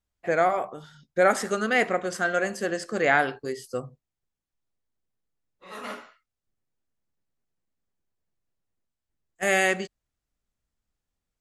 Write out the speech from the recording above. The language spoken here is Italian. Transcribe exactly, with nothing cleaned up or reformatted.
Però, però secondo me è proprio San Lorenzo del Escorial questo. È